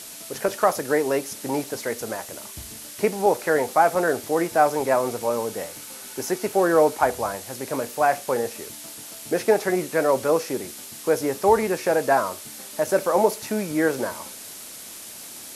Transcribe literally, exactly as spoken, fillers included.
which cuts across the Great Lakes beneath the Straits of Mackinac. Capable of carrying five hundred forty thousand gallons of oil a day, the sixty-four-year-old pipeline has become a flashpoint issue. Michigan Attorney General Bill Schuette, who has the authority to shut it down, has said for almost two years now